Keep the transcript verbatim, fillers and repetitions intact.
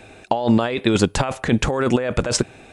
all night. It was a tough, contorted layup, but that's the